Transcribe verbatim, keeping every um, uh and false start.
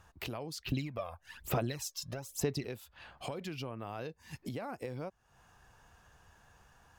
Klaus Kleber verlässt das Z D F-Heute-Journal. Ja, er hört